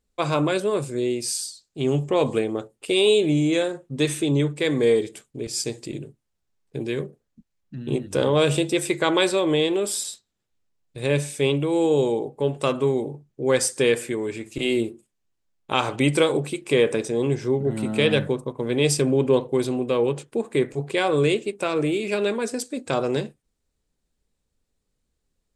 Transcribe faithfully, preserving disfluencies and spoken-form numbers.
Barrar mais uma vez em um problema. Quem iria definir o que é mérito nesse sentido? Entendeu? Então Uhum. a gente ia ficar mais ou menos refém do computador, o S T F hoje, que arbitra o que quer, tá entendendo? Julga o que quer de Ah, acordo com a conveniência, muda uma coisa, muda outra. Por quê? Porque a lei que tá ali já não é mais respeitada, né?